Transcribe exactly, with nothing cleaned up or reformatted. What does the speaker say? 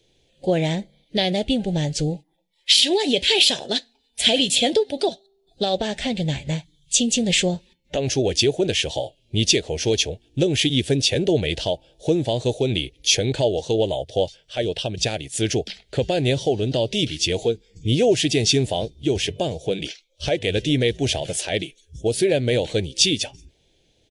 果然，奶奶并不满足。十万也太少了，彩礼钱都不够。老爸看着奶奶，轻轻地说：当初我结婚的时候，你借口说穷，愣是一分钱都没掏，婚房和婚礼全靠我和我老婆还有他们家里资助。可半年后轮到弟弟结婚，你又是建新房，又是办婚礼，还给了弟妹不少的彩礼。我虽然没有和你计较，